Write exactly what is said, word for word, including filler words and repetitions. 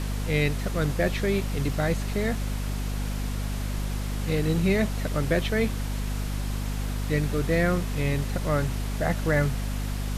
and tap on battery and device care, and in here tap on battery, then go down and tap on background